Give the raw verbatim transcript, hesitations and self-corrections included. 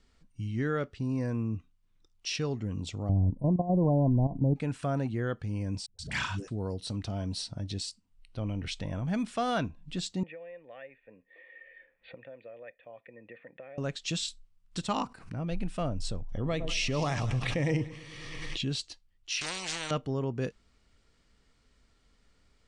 European children's rhyme. And by the way, I'm not making fun of Europeans. God, the world sometimes I just don't understand. I'm having fun, just enjoying life, and sometimes I like talking in different dialects just to talk, not making fun. So everybody chill out, okay? Just chill up a little bit.